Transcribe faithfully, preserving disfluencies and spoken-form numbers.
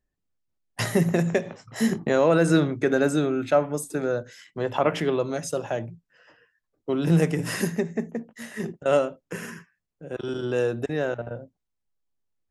يعني هو لازم كده، لازم الشعب المصري ما, ما يتحركش غير لما يحصل حاجة. كلنا كده. اه. الدنيا.